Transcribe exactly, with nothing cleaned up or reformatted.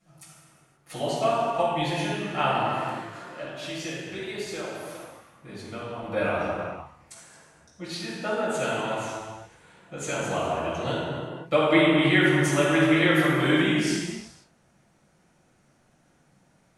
Philosopher, pop musician, um, she said, be yourself, there's no one better. Which doesn't that sound nice? That sounds lovely, doesn't it? But we, we hear from celebrities, we hear from movies.